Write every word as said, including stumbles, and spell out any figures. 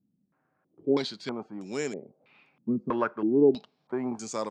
points to Tennessee winning. But so like the little things inside of